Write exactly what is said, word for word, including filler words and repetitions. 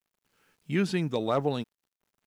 Using the leveling